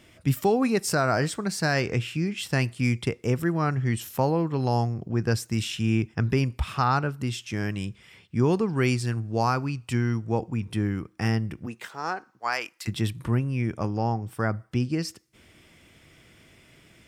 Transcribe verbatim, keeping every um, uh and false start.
Before we get started, I just want to say a huge thank you to everyone who's followed along with us this year and been part of this journey. You're the reason why we do what we do, and we can't wait to just bring you along for our biggest